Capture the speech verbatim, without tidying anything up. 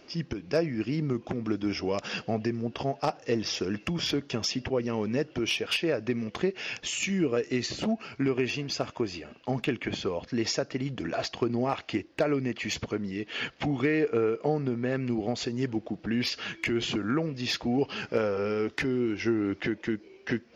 type d'ahurie me comble de joie, en démontrant à elle seule tout ce qu'un citoyen honnête peut chercher à démontrer sur et sous le régime sarkozien. En quelque sorte, les satellites de l'astre noir qui est Talonnetus Ier pourraient euh, en eux-mêmes nous renseigner beaucoup plus que ce long discours euh, que je que que que